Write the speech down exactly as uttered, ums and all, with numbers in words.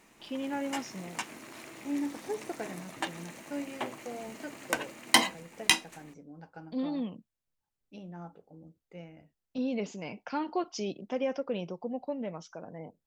気になりますね。ね、なんかトシとかじゃなくても、なんかそういうこうちょっとなんかゆったりした感じもなかなうかん。いいなとか思って。いいですね。観光地、イタリア特にどこも混んでますからね。